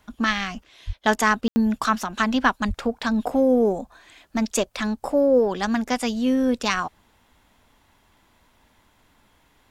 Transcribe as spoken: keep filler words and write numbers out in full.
มากๆเราจะเป็นความสัมพันธ์ที่แบบมันทุกข์ทั้งคู่มันเจ็บทั้งคู่แล้วมันก็จะยืดยาว